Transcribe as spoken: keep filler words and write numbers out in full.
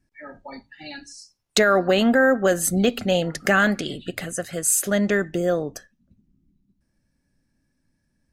pair of white pants. Der Wenger was nicknamed Gandhi because of his slender build.